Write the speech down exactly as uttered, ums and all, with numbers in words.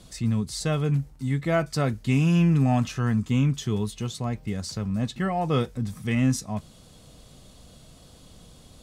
C Note seven. You got uh, game launcher and game tools, just like the S seven Edge. Here are all the advanced